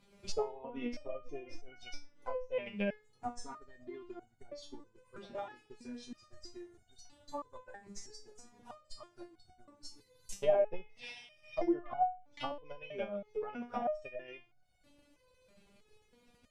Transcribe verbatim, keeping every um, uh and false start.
saw all the explosives. It was just outstanding. Outside of that kneel down, you guys scored the first nine possessions of this game. Just talk about that consistency and how tough that is to do in this league. Yeah, I think how we were comp complimenting the, the running backs today.